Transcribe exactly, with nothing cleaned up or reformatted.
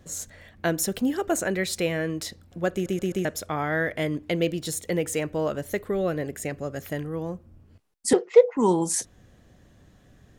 Um, so can you help us understand what these, these steps are and, and maybe just an example of a thick rule and an example of a thin rule? So thick rules